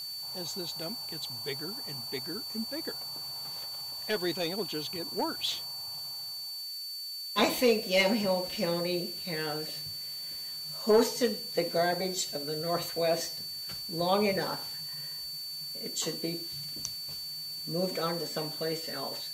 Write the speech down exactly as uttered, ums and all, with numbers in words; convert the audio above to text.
as this dump gets bigger and bigger and bigger. Everything will just get worse. I think Yamhill County has hosted the garbage of the Northwest long enough. It should be moved on to someplace else.